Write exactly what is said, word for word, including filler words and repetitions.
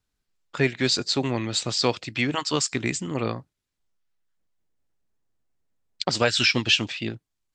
religiös erzogen worden bist. Hast du auch die Bibel und sowas gelesen, oder? Also weißt du schon bestimmt viel.